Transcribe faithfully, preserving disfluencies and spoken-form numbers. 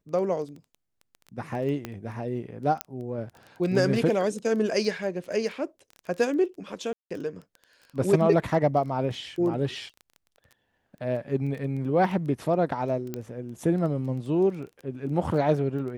دولة عظمى. ده حقيقي ده حقيقي لا و... وان وان امريكا لو فكر عايزة تعمل اي حاجة في اي حد هتعمل ومحدش عارف يكلمها. بس انا وان اقول لك حاجه بقى، معلش قول. معلش آه ان ان الواحد بيتفرج على ال- السينما من منظور ال- المخرج عايز يوري له